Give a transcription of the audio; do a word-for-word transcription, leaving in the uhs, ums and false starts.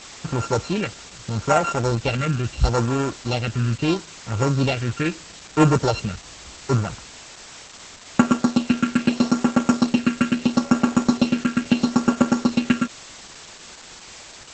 le soit-il. Donc là, ça va vous permettre de travailler la rapidité, régularité et déplacement. Exemple.